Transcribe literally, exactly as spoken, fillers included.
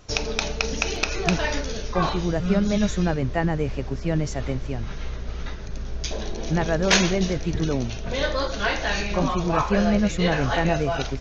Configuración menos una ventana de ejecuciones. Atención. Narrador nivel de título uno. Configuración menos una ventana de ejecución.